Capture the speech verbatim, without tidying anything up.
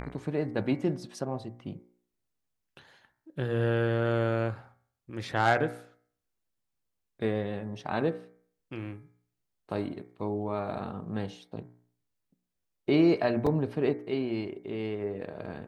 صوته فرقة ذا بيتلز في سبعة وستين. أه مش عارف. آه مش عارف. مم. طيب هو ماشي طيب. ايه ألبوم لفرقة ايه, إيه